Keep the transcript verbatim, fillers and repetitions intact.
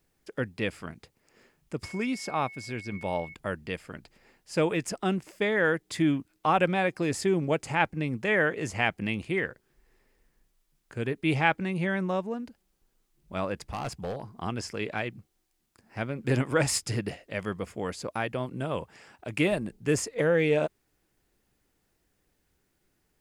are different. The police officers involved are different. So it's unfair to automatically assume what's happening there is happening here. Could it be happening here in Loveland? Well, it's possible. Honestly, I haven't been arrested ever before, so I don't know. Again, this area